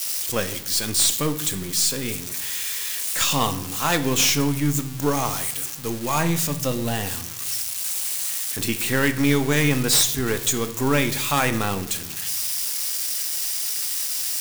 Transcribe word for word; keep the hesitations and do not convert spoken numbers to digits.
plagues, and spoke to me, saying, Come, I will show you the bride, the wife of the Lamb. And he carried me away in the Spirit to a great high mountain,